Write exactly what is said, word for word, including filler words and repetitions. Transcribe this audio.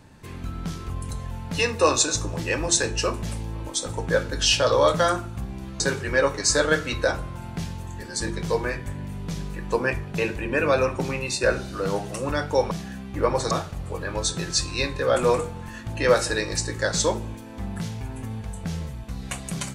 Y entonces, como ya hemos hecho, vamos a copiar Text Shadow acá. Es el primero que se repita, es decir, que tome, que tome el primer valor como inicial, luego con una coma, y vamos a ponemos el siguiente valor, que va a ser en este caso